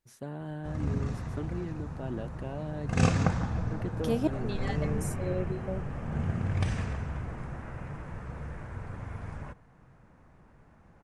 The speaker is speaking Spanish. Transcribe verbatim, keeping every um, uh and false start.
Sales sonriendo para la calle, porque Qué todos quieren genial, en ver. serio.